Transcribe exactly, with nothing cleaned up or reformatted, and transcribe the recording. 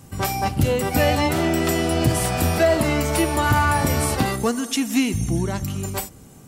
Fiquei feliz, feliz demais quando te vi por aqui.